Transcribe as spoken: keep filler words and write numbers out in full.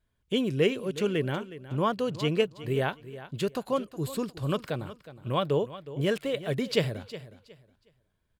ᱤᱧ ᱞᱟᱹᱭ ᱚᱪᱚ ᱞᱮᱱᱟ ᱱᱚᱶᱟ ᱫᱚ ᱡᱮᱜᱮᱫ ᱨᱮᱭᱟᱜ ᱡᱚᱛᱚᱠᱷᱚᱱ ᱩᱥᱩᱞ ᱛᱷᱚᱱᱚᱛ ᱠᱟᱱᱟ ᱾ ᱱᱚᱶᱟ ᱫᱚ ᱧᱮᱞᱛᱮ ᱟᱹᱰᱤ ᱪᱮᱦᱨᱟ ᱾